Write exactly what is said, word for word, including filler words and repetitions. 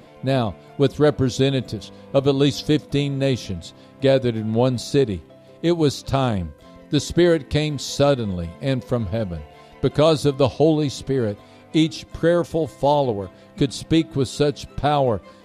Now, with representatives of at least fifteen nations gathered in one city, it was time. The Spirit came suddenly and from heaven. Because of the Holy Spirit, each prayerful follower could speak with such power